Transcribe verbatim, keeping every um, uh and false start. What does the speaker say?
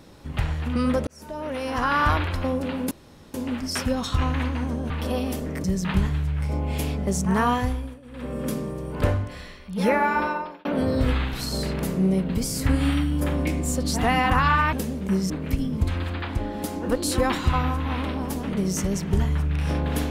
But the story I'm told is your heart caked as black as night. Your lips may be sweet, such that I is Pete, but your heart is as black